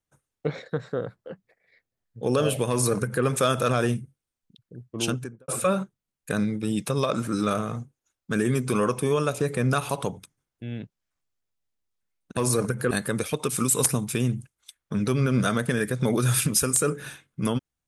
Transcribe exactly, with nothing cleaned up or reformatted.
والله مش اه، بهزر، ده الكلام فعلا اتقال عليه. الفلوس. عشان تتدفى كان بيطلع ال- ملايين الدولارات ويولع فيها كأنها حطب. امم. بهزر، ده الكلام. يعني كان بيحط الفلوس أصلا فين؟ من ضمن الأماكن اللي كانت موجودة في المسلسل إن هم